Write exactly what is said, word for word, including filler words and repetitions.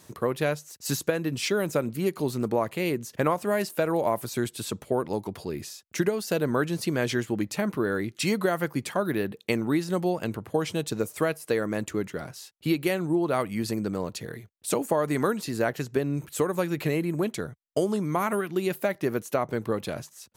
protests, suspend insurance on vehicles in the blockades, and authorize federal officers to support local police. Trudeau said emergency measures will be temporary, geographically targeted, and reasonable and proportionate to the threats they are meant to address. He again ruled out using the military. So far, the Emergencies Act has been sort of like the Canadian winter, only moderately effective at stopping protests.